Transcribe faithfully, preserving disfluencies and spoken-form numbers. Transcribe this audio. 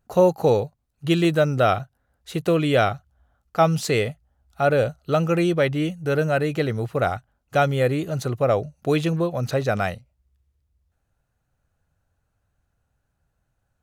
"ख'-ख', गिल्ली-डंडा, सितोलिया, काम्चे आरो लंगड़ी बायदि दोरोङारि गेलेमुफोरा गामियारि ओनसोलफोराव बयजोंबो अनसाय जानाय।"